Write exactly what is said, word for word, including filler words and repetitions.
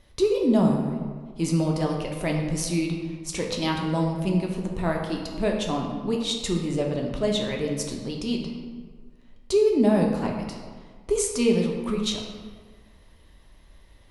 Do you know, his more delicate friend pursued, stretching out a long finger for the parakeet to perch on, which, to his evident pleasure, it instantly did. Do you know, Claggett, this dear little creature